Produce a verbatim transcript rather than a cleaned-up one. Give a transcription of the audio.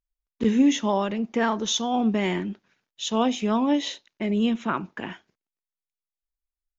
De húshâlding telde sân bern, seis jonges en ien famke.